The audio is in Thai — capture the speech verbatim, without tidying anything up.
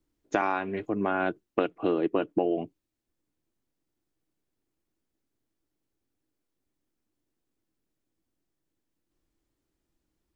จานมีคนมาเปิดเผยเปิดโปง